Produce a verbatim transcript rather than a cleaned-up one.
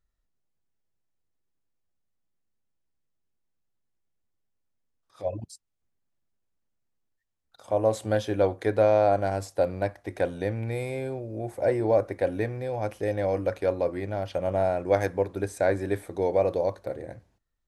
خلاص. خلاص ماشي، لو كده انا هستناك تكلمني، وفي اي وقت كلمني وهتلاقيني اقول لك يلا بينا، عشان انا الواحد برضو لسه عايز يلف جوه بلده اكتر يعني.